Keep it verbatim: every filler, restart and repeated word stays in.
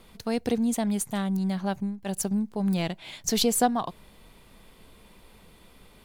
tvoje první zaměstnání na hlavní pracovní poměr, což je sama